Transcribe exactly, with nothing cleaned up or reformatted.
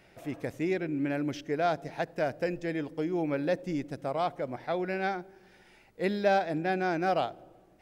في كثير من المشكلات حتى تنجلي القيوم التي تتراكم حولنا، إلا أننا نرى